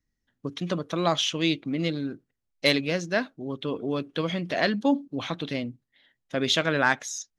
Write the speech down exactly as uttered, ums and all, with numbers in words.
كنت انت بتطلع الشريط من ال- الجهاز ده وت- وتروح انت قلبه وحطه تاني، فبيشغل العكس.